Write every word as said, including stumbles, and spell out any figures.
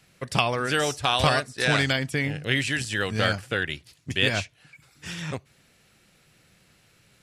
Tolerance. Zero tolerance. To- yeah. twenty nineteen. Yeah. Well, here's your zero dark yeah. thirty, bitch. Yeah.